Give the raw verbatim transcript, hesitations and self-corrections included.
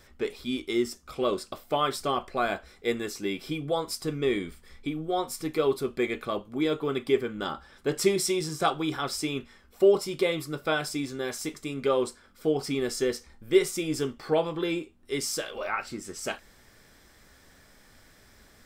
but he is close. A five-star player in this league. He wants to move. He wants to go to a bigger club. We are going to give him that. The two seasons that we have seen, forty games in the first season there, sixteen goals, fourteen assists. This season probably is... Well, actually, it's the second.